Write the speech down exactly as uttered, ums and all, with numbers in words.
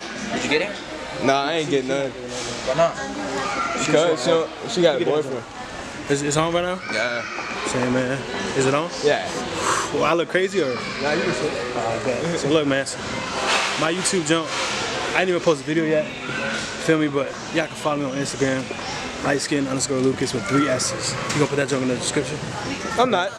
Did you get it? Nah, I ain't getting none. Why not? Because she, she got a boyfriend. Is it on right now? Yeah. Same, man. Is it on? Yeah. Well, I look crazy or? Nah, you can see it. Oh, okay. So look, man. My YouTube jump. I didn't even post a video yet. Feel me? But y'all can follow me on Instagram. Lightskin underscore Lucas with three S's. You gonna put that junk in the description? I'm not.